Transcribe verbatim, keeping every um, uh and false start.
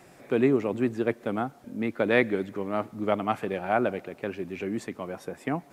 Appelé aujourd'hui directement mes collègues du gouvernement fédéral avec lesquels j'ai déjà eu ces conversations